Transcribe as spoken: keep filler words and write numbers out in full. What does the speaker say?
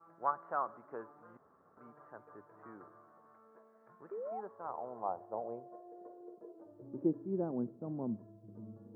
Watch out, because you'll be tempted too. We can see this in our own lives, don't we? We can see that when someone